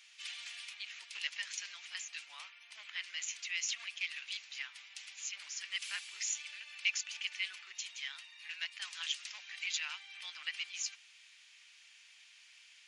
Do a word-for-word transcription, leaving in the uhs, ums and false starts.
Il faut que la personne en face de moi comprenne ma situation et qu'elle le vive bien. Sinon ce n'est pas possible, expliquait-elle au quotidien, le matin rajoutant que déjà, pendant la ménisque,